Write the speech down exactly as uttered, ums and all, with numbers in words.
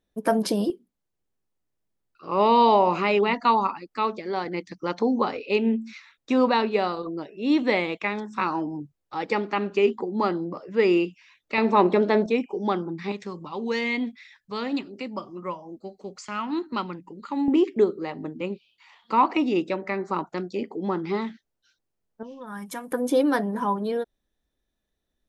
Tâm trí. Ồ, hay quá, câu hỏi câu trả lời này thật là thú vị. Em chưa bao giờ nghĩ về căn phòng ở trong tâm trí của mình, bởi vì căn phòng trong tâm trí của mình mình hay thường bỏ quên với những cái bận rộn của cuộc sống, mà mình cũng không biết được là mình đang có cái gì trong căn phòng tâm trí của mình ha. Đúng rồi, trong tâm trí mình hầu như